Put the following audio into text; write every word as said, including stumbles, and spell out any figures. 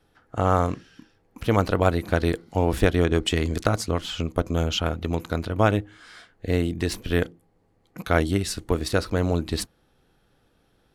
Uh, prima întrebare care o ofer eu de obicei invitaților și poate nu e așa de mult ca întrebare, e despre ca ei să povestească mai mult despre